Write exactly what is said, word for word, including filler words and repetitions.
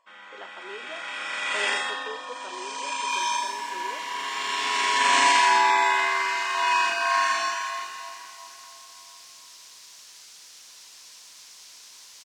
de la familia, obviamente tú, tu familia, que siempre están incluidos.